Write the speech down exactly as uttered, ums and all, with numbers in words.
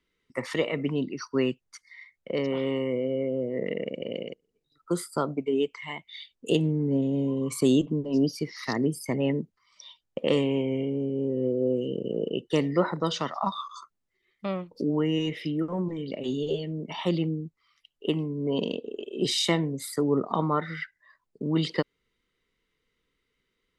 تفرقة بين الإخوات. آه، القصة بدايتها إن سيدنا يوسف عليه السلام آه، كان له حداشر أخ، مم. وفي يوم من الأيام حلم إن الشمس والقمر والكواكب